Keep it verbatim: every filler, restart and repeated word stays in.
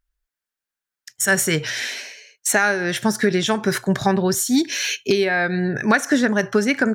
Ça, c'est... Ça, euh, je pense que les gens peuvent comprendre aussi. Et euh, moi, ce que j'aimerais te poser comme